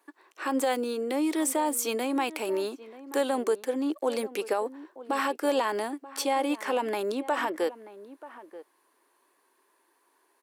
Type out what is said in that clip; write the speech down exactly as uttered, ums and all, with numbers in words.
हानजानि नैरोजा जिनै मायथाइनि गोलोम बोथोरनि अलिम्पिकआव बाहागो लानो थियारि खालामनायनि बाहागो।